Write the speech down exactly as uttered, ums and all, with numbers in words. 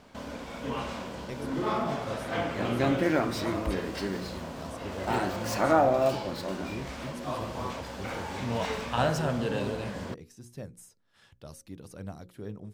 양장대를 쓰고 집에서 아 사과하고 쏘는 nur 아는 사람들의 Existenz. Das geht aus einer aktuellen Umfrage